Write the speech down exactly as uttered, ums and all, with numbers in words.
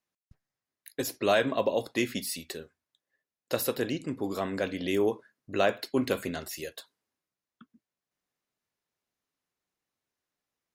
Es bleiben aber auch Defizite. Das Satellitenprogramm Galileo bleibt unterfinanziert.